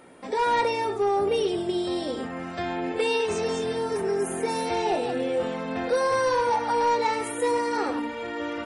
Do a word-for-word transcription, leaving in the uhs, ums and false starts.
Agora eu vou mimir, beijinhos no seu coração.